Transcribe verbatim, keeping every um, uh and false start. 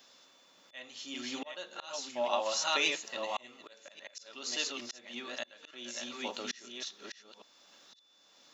And he rewarded us for our faith in him with an exclusive interview and a crazy photo shoot.